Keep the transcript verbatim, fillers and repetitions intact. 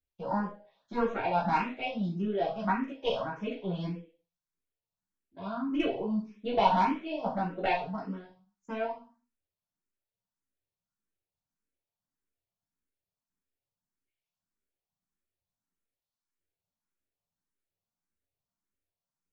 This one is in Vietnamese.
hiểu không? Chứ không phải là bán cái gì như là cái bánh cái kẹo là thấy được liền. Đó, ví dụ như bà bán cái hợp đồng của bà cũng vậy mà. Sao?